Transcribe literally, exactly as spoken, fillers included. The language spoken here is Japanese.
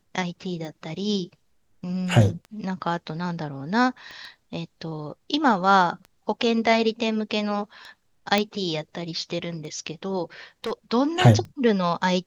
アイティー だったり、うはい。ん、なんかあとなんだろうな。えっと、今は保険代理店向けの アイティー やったりしてるんですけど、ど、どんなはい。ジャンルの アイ